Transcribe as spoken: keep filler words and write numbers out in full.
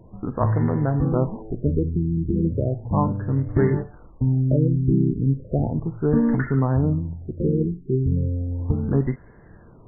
If I can remember, the conditions I can't complete. Energy and starting to slip into my insecurity. Maybe